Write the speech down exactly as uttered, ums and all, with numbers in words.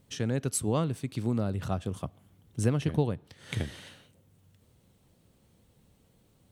שנה את הצורה לפי כיוון ההליכה שלך. זה מה שקורה. כן.